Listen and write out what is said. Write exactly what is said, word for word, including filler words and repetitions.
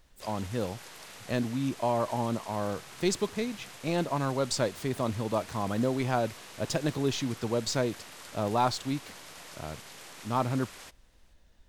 on Hill. And we are on our Facebook page and on our website, faith on hill dot com. I know we had a technical issue with the website uh, last week. Uh, not one hundred